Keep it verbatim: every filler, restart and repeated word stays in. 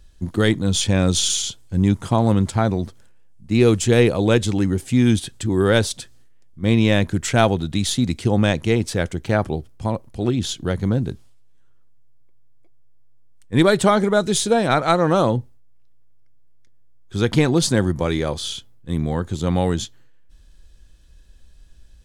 Greatness has a new column entitled, D O J allegedly refused to arrest maniac who traveled to D C to kill Matt Gaetz after Capitol po- Police recommended. Anybody talking about this today? I, I don't know. Because I can't listen to everybody else anymore because I'm always